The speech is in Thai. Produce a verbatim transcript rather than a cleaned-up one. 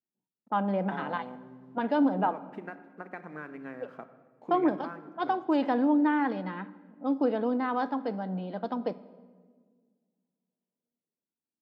ตอนเรียนมหาลัยมันก็เหมือนแบบพี่นัดนัดการทำงานยังไงครับก็เหมือนก็ก็ต้องคุยกันล่วงหน้าเลยนะต้องคุยกันล่วงหน้าว่าต้องเป็นวันนี้แล้วก็ต้องเป็น